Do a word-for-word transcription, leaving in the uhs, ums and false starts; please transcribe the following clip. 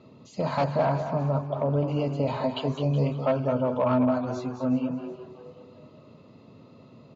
صحت افکار و قابلیت حک زنده پایدار را با هم بررسی کنیم.